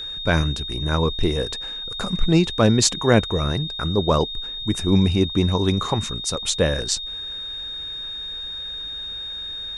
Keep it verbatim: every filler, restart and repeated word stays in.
Bounderby now appeared, accompanied by Mister Gradgrind and the whelp, with whom he had been holding conference upstairs.